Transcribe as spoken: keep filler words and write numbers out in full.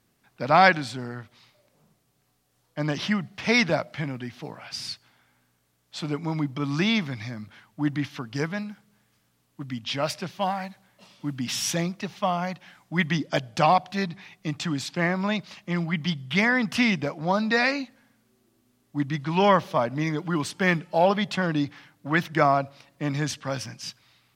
that I deserve, and that he would pay that penalty for us so that when we believe in him, we'd be forgiven, we'd be justified, we'd be sanctified, we'd be adopted into his family, and we'd be guaranteed that one day we'd be glorified, meaning that we will spend all of eternity with God in his presence.